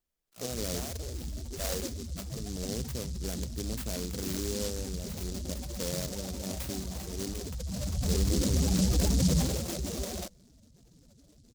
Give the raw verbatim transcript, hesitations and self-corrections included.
Toda la, la disfrutamos mucho, la metimos al río, la subimos a perra, así,